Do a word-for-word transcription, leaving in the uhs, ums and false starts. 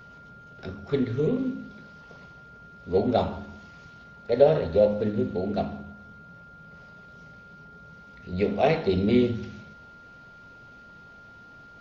khuynh hướng ngủ ngầm, cái đó là do khuynh hướng ngủ ngầm. Dục ái triền miên